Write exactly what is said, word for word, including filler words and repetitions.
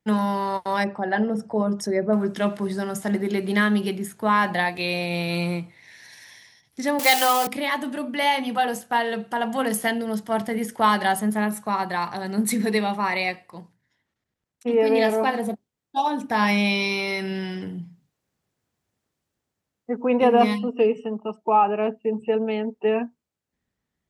No, ecco, all'anno scorso, che poi purtroppo ci sono state delle dinamiche di squadra che diciamo che hanno creato problemi. Poi lo spa- il pallavolo, essendo uno sport di squadra, senza la squadra, eh, non si poteva fare, ecco. Sì, E è quindi la squadra vero. si è tolta e, E quindi e adesso niente. sei senza squadra essenzialmente.